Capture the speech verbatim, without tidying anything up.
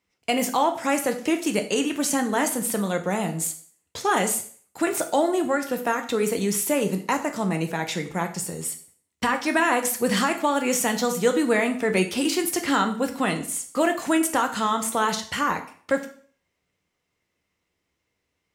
And is all priced at fifty to eighty percent less than similar brands. Plus, Quince only works with factories that use safe and ethical manufacturing practices. Pack your bags with high-quality essentials you'll be wearing for vacations to come with Quince. Go to quince dot com slash pack for